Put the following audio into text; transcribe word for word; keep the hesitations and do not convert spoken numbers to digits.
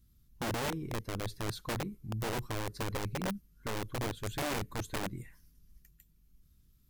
Horiei eta beste askori burujabetzarekin lotura zuzena ikusten die.